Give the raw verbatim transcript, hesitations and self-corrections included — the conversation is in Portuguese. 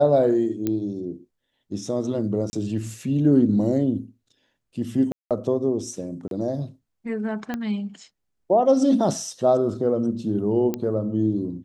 ela e, e, e são as lembranças de filho e mãe que ficam para todo sempre, né? Exatamente. Fora as enrascadas que ela me tirou, que ela me,